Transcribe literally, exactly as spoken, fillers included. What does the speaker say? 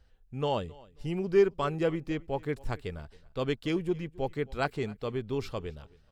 নয়, হিমুদের পাঞ্জাবিতে পকেট থাকে না, তবে কেউ যদি পকেট রাখেন তবে দোষ হবে না